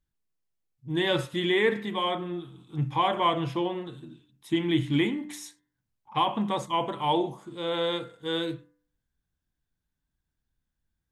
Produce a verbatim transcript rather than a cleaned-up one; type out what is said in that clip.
Nee, also die Lehrer, die waren, ein paar waren schon ziemlich links, haben das aber auch äh, äh,